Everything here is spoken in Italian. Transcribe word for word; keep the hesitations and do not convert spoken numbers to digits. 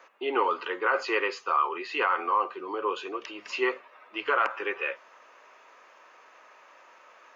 Inoltre, grazie ai restauri, si hanno anche numerose notizie di carattere tecnico.